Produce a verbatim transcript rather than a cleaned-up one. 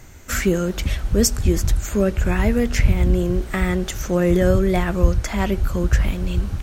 Field was used for driver training and for low-level tactical training.